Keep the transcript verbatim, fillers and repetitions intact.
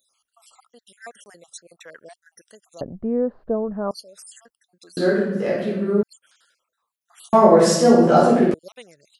Deer stone house. Deserted with empty rooms. Or we're still with other people living in it.